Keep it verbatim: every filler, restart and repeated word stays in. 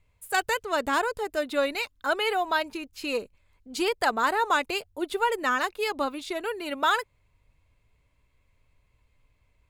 સતત વધારો થતો જોઈને અમે રોમાંચિત છીએ, જે તમારા માટે ઉજ્જવળ નાણાકીય ભવિષ્યનું નિર્માણ